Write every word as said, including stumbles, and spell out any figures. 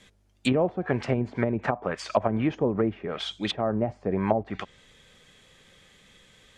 It also contains many tuplets of unusual ratios which are nested in multiple